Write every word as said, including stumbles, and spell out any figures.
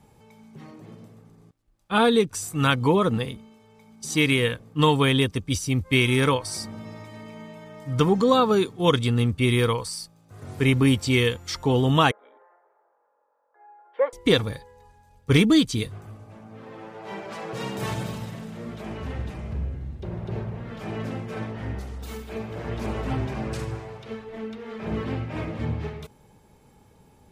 Алекс Нагорный. Серия «Новая летопись Империи Рос». Двуглавый орден Империи Рос. Прибытие в школу магии. Часть первая. Прибытие.